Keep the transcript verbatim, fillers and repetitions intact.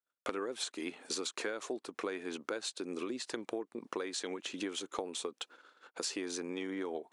Paderewski is as careful to play his best in the least important place in which he gives a concert as he is in New York.